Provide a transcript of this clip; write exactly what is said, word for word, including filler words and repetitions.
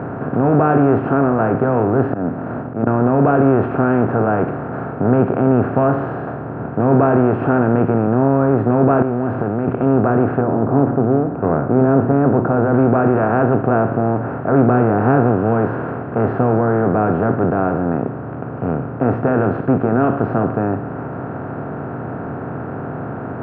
Nobody is trying to like, yo, listen, you know, nobody is trying to like make any fuss. Nobody is trying to make any noise. Nobody wants to make anybody feel uncomfortable. Right. You know what I'm saying? Because everybody that has a platform, everybody that has a voice is so worried about jeopardizing it. Hmm. Instead of speaking up for something